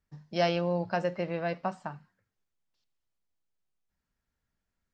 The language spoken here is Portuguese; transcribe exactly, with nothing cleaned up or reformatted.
E aí o Cazé T V vai passar.